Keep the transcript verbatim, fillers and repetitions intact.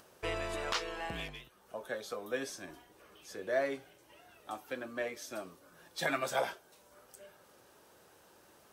Okay, so listen. Today, I'm finna make some chana masala.